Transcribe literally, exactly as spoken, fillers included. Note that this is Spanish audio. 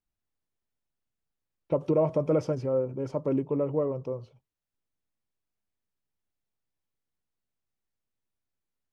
Captura bastante la esencia de, de esa película del juego, entonces.